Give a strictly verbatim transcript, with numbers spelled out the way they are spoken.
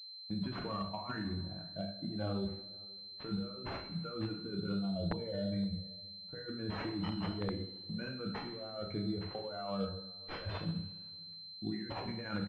and just want to honor you in that. Uh, you know, for those those that, that are not aware, I mean, prayer ministry is usually a minimum two hour, could be a four hour session where you're sitting down